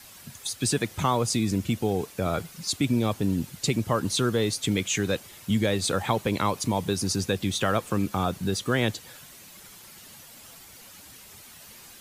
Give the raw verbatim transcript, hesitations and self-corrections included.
specific policies and people uh, speaking up and taking part in surveys to make sure that you guys are helping out small businesses that do start up from uh, this grant.